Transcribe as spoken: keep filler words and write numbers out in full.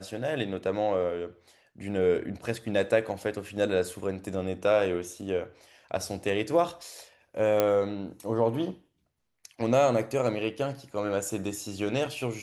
internationale et notamment euh, d'une une, presque une attaque en fait au final à la souveraineté d'un État et aussi euh, à son territoire. Euh, aujourd'hui, on a un acteur américain qui est quand même assez décisionnaire sur